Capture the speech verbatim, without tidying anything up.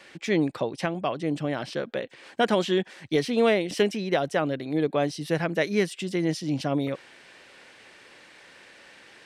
菌口腔保健冲牙设备。那同时也是因为生技医疗这样的领域的关系，所以他们在 E S G 这件事情上面有